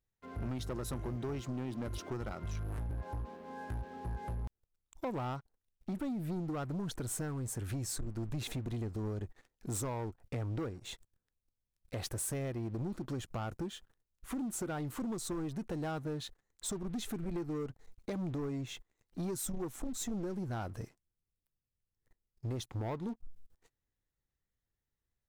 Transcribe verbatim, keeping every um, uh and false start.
Uma instalação com dois milhões de metros quadrados. Olá e bem-vindo à demonstração em serviço do desfibrilhador Zoll M dois. Esta série de múltiplas partes fornecerá informações detalhadas sobre o desfibrilhador M dois e a sua funcionalidade. Neste módulo,